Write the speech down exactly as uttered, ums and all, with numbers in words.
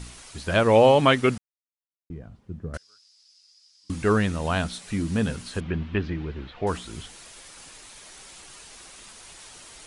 Is that all, my good? He asked the driver, who during the last few minutes had been busy with his horses.